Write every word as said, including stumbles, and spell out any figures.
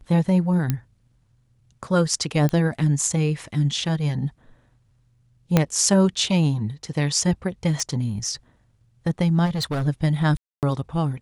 There they were, close together and safe and shut in, yet so chained to their separate destinies that they might as well have been half a world apart.